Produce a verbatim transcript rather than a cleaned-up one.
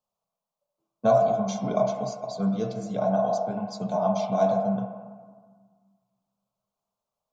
Nach ihrem Schulabschluss absolvierte sie eine Ausbildung zur Darmschneiderin.